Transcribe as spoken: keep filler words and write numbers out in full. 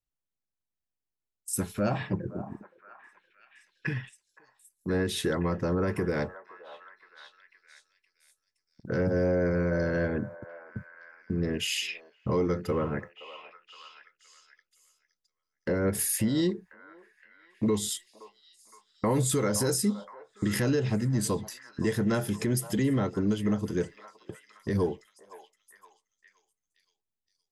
سفاح. ماشي، اما هتعملها كده يعني. آه... ماشي، اقول لك طبعا حاجة. آه في بص، عنصر اساسي بيخلي الحديد يصدي، دي خدناها في الكيمستري، ما كناش بناخد غيرها. ايه هو؟